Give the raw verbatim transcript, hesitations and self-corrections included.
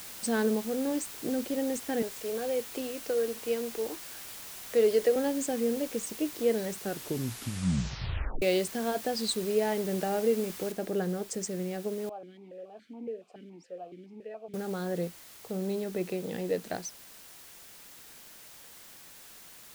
O sea, a lo mejor no, es, no quieren estar encima de ti todo el tiempo, pero yo tengo la sensación de que sí que quieren estar contigo. Y esta gata se subía, intentaba abrir mi puerta por la noche, se venía conmigo al baño. Yo la dejaba de echarme sola. Yo me sentía como una madre con un niño pequeño ahí detrás.